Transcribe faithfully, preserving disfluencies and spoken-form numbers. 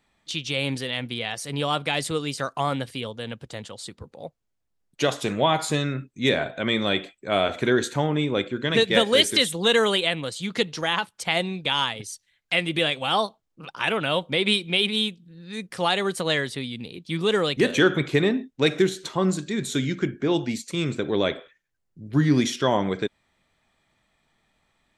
Richie James and M V S, and you'll have guys who at least are on the field in a potential Super Bowl. Justin Watson. Yeah. I mean, like, uh, Kadarius Toney, like you're going to get. The list like, is literally endless. You could draft ten guys and you'd be like, well, I don't know. Maybe, maybe Clyde Edwards-Helaire is who you need. You literally could. Yeah, Jerick McKinnon. Like there's tons of dudes. So you could build these teams that were like really strong with it.